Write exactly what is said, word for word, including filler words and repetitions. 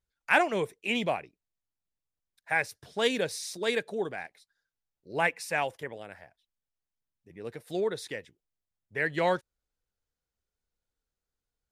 I don't know if anybody has played a slate of quarterbacks like South Carolina has. Then you look at Florida's schedule. Their yards